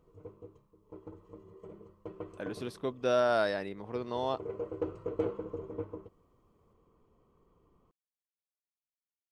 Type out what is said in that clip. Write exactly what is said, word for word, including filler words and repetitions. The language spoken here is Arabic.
الاوسيلوسكوب ده يعني المفروض ان هو